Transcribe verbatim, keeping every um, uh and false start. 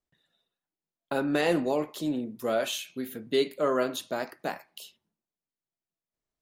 A man walking in brush with a big orange backpack.